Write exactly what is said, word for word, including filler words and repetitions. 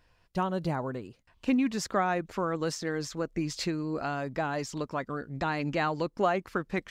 Donna Dougherty. Can you describe for our listeners what these two uh, guys look like, or guy and gal look like for pictures?